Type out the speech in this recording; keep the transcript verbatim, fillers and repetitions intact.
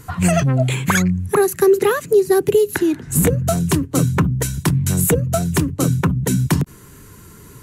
Роскомздрав не запретит. Simple, simple. Simple, simple.